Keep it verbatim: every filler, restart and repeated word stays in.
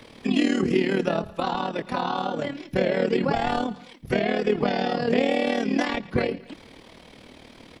You hear the Father calling, fare thee well, fare thee well in that great